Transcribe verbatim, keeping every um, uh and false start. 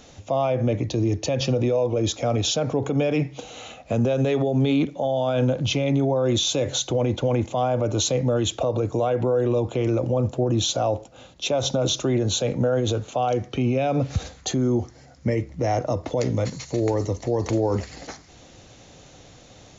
five make it to the attention of the Auglaize County Central Committee, and then they will meet on January sixth, twenty twenty-five at the Saint Mary's Public Library located at one forty South Chestnut Street in Saint Mary's at five p.m. to make that appointment for the Fourth Ward